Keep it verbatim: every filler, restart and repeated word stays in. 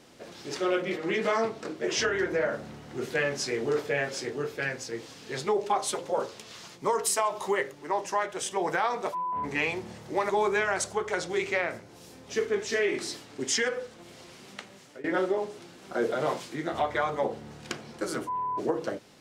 It's going to be a rebound. Make sure you're there. We're fancy, we're fancy, we're fancy. There's no puck support. North-south quick. We don't try to slow down the game. We want to go there as quick as we can. Chip and chase. We chip. Are you going to go? I, I don't. You gonna, okay, I'll go. It doesn't work like